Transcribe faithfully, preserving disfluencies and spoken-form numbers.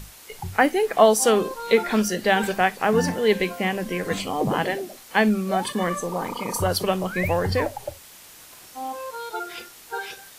I think also it comes down to the fact I wasn't really a big fan of the original Aladdin. I'm much more into The Lion King, so that's what I'm looking forward to.